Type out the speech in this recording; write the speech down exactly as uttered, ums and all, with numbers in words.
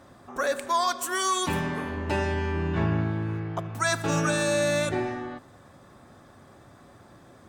Pray for truth. I pray for it.